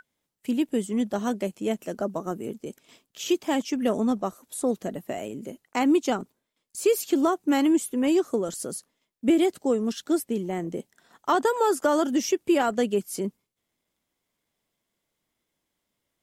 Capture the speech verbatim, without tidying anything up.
Filip özünü daha qətiyyətlə qabağa verdi. Kişi təəccüblə ona baxıb sol tərəfə əyildi. Əmican, siz ki, lap mənim üstümə yıxılırsınız. Beret qoymuş qız dilləndi. Adam az qalır düşüb piyada getsin.